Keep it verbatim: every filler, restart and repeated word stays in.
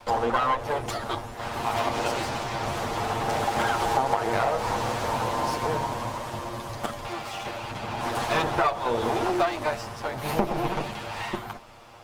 Only down right there. Oh my god. And double. Sorry guys, sorry.